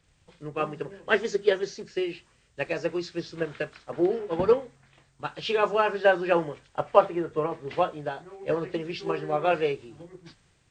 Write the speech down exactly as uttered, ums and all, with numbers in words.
Nunca há muita... Mas às vezes aqui, às vezes cinco, seis, na casa com isso fez-se ao mesmo tempo. Ah, bom, agora um. Mas chega a voar, às vezes já uma. A parte aqui da Toronto, ainda é onde tenho visto mais no Algarve, é aqui.